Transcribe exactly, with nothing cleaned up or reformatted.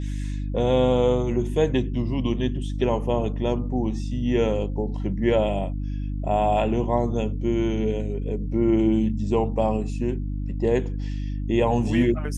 Euh, le fait de toujours donner tout ce que l'enfant réclame peut aussi euh, contribuer à, à le rendre un peu, euh, un peu, disons, paresseux, peut-être, et Oui, envieux. par